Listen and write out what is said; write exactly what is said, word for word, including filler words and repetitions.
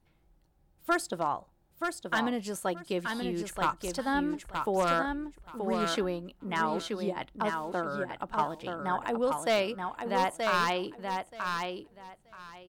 First of all, First of all, I'm gonna just like give I'm huge just, props, like, give to, them props for, to them for reissuing now reissuing yet now a third yet apology. Third now I will apology. say now I will that say I that I that I